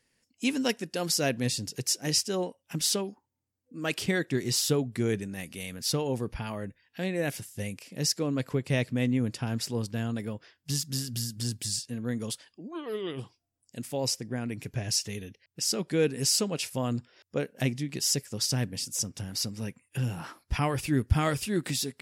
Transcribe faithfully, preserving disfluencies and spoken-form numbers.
even like the dumb side missions, it's, I still, I'm so, my character is so good in that game. It's so overpowered. I don't even have to think. I just go in my quick hack menu and time slows down. I go bzz, bzz, bzz, bzz, bzz, and the ring goes and falls to the ground incapacitated. It's so good. It's so much fun. But I do get sick of those side missions sometimes. So I'm like, ugh, power through, power through, because